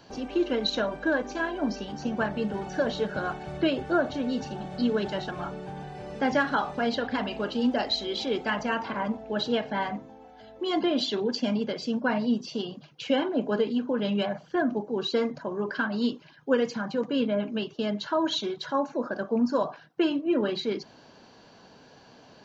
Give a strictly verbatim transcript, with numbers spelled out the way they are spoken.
即批准首个家用型新冠病毒测试盒，对遏制疫情意味着什么？大家好，欢迎收看美国之音的时事大家谈，我是叶凡。面对史无前例的新冠疫情，全美国的医护人员奋不顾身投入抗疫，为了抢救病人，每天超时超负荷的工作被誉为是